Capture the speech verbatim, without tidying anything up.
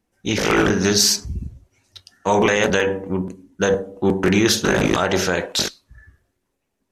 If you do this outlier that would that would produce the artifacts.